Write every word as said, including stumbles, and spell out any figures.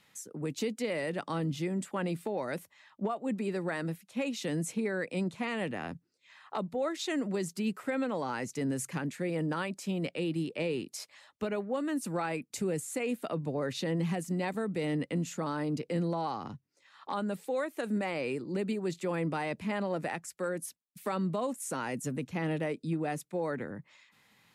which it did on June twenty-fourth, what would be the ramifications here in Canada? Abortion was decriminalized in this country in nineteen eighty-eight, but a woman's right to a safe abortion has never been enshrined in law. On the fourth of May, Libby was joined by a panel of experts from both sides of the Canada U S border.